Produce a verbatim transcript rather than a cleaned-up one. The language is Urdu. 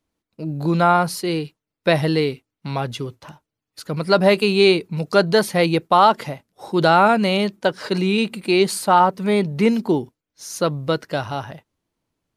گناہ سے پہلے موجود تھا۔ اس کا مطلب ہے کہ یہ مقدس ہے، یہ پاک ہے۔ خدا نے تخلیق کے ساتویں دن کو سبت کہا ہے۔